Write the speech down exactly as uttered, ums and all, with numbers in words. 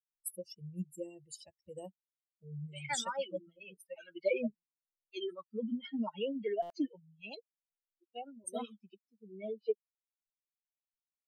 السوشيال ميديا بالشكل ده احنا نوعي الامهات فعلا بدايه اللي مطلوب ان احنا نوعيهم دلوقتي الامهات. وفعلا والله انت جبتي في دماغي